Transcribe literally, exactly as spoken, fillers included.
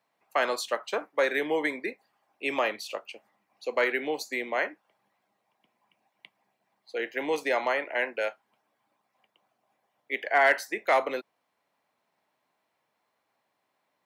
final structure by removing the imine structure. So by removes the imine, so it removes the amine and uh, it adds the carbonyl.